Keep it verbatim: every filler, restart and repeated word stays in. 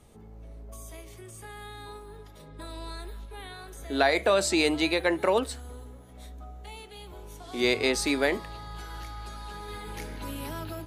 light और CNG के controls, ये एसी वेंट,